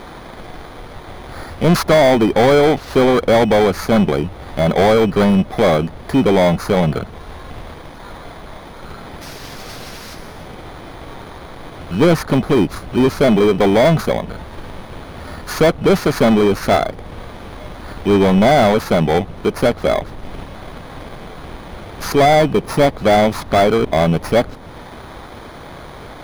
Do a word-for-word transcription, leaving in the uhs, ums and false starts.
Install the oil filler elbow assembly and oil drain plug to the long cylinder. This completes the assembly of the long cylinder. Set this assembly aside. We will now assemble the check valve. Slide the check valve spider on the check